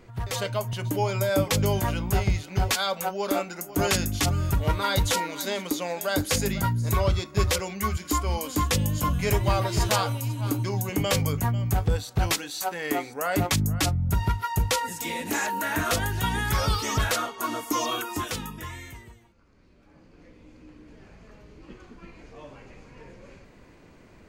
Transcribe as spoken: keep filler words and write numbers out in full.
Check out your boy Lil Doja Lee's new album, Water Under the Bridge, on iTunes, Amazon, Rap City, and all your digital music stores. So get it while it's hot. And do remember, let's do this thing, right? It's getting hot now. You're looking out on the floor to me.